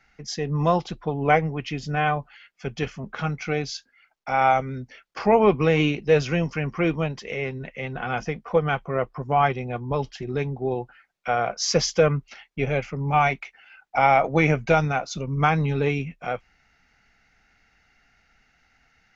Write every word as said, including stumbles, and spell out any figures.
It's in multiple languages now for different countries. Um, probably there's room for improvement in, in and I think POIMAPA are providing a multilingual uh, system. You heard from Mike. Uh, we have done that sort of manually uh,